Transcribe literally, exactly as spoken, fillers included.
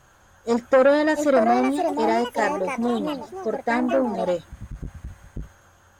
El toro de la ceremonia era de Carlos Núñez, cortando una oreja.